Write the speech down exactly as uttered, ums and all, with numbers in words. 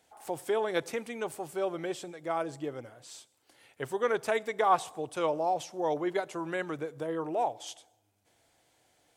fulfilling, attempting to fulfill the mission that God has given us. If we're going to take the gospel to a lost world, we've got to remember that they are lost.